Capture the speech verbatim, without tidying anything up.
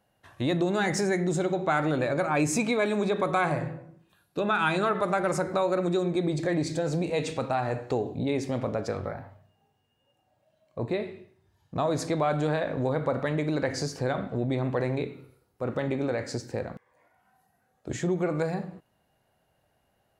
ये दोनों एक्सिस एक दूसरे को पैरेलल है। अगर आई सी की वैल्यू मुझे पता है तो मैं आई नॉट पता कर सकता हूं, अगर मुझे उनके बीच का डिस्टेंस भी h पता है तो। ये इसमें पता चल रहा है। ओके, नाउ इसके बाद जो है वो है परपेंडिकुलर एक्सिस थ्योरम, वो भी हम पढ़ेंगे, परपेंडिकुलर एक्सिस थ्योरम। तो शुरू करते हैं।